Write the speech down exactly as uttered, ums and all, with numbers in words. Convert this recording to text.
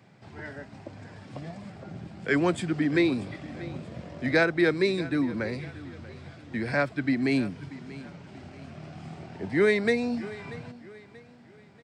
They want you to be mean. You got to be a mean dude, man. You have to be mean. If you ain't mean,